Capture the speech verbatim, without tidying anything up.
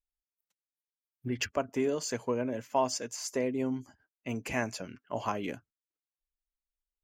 Dicho partido se juega en el Fawcett Stadium en Canton, Ohio.